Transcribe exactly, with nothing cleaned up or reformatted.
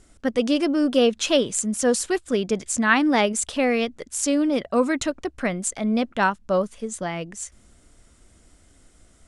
But the Gigaboo gave chase, and so swiftly did its nine legs carry it that soon it overtook the prince and nipped off both his legs.